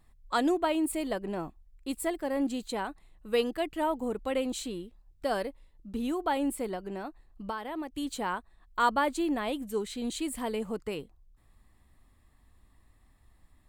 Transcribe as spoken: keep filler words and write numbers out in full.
अनुबाईंचे लग्न इचलकरंजीच्या वेंकटराव घोरपडेंशी तर भिऊबाईंचे लग्न बारामतीच्या आबाजी नाईक जोशींशी झाले होते.